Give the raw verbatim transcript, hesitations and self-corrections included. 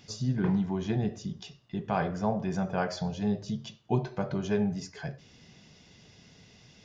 Aussi le niveau génétique et par exemple des interactions génétiques hôte-pathogène discrètes.